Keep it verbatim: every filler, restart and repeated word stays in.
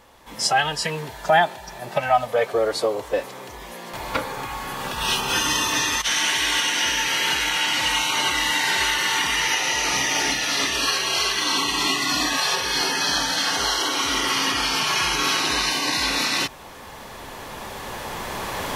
silencing clamp and put it on the brake rotor so it will fit.